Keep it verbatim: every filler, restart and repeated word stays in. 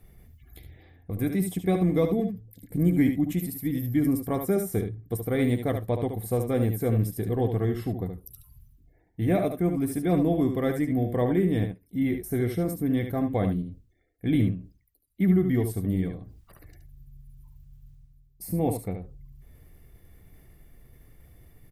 В две тысячи пятом году книгой «Учитесь видеть бизнес-процессы. Построение карт потоков создания ценности» Ротера и Шука я открыл для себя новую парадигму управления и совершенствования компаний – Lean, и влюбился в нее. Сноска.